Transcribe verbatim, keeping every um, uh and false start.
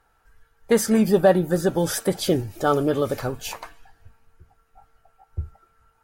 This leaves a very visible stitching down the middle of the couch.